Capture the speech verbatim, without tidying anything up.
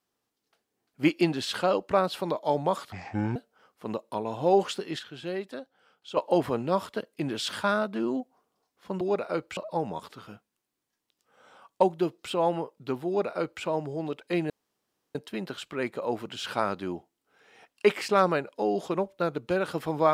Wie in de schuilplaats van de Almachtige, van de Allerhoogste is gezeten, zal overnachten in de schaduw van de woorden uit Psalm Almachtige. Ook de, psalm, de woorden uit Psalm honderdeenentwintig spreken over de schaduw. Ik sla mijn ogen op naar de bergen van waar